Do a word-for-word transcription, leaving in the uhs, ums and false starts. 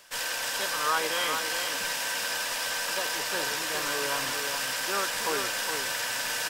Getting the right aim. I got decision going to um, do it for you.